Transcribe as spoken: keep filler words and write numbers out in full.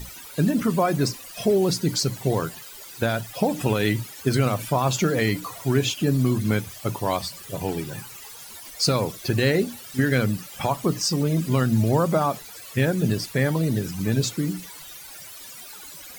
and then provide this holistic support that hopefully is going to foster a Christian movement across the Holy Land. So today, we're going to talk with Salim, learn more about him and his family and his ministry.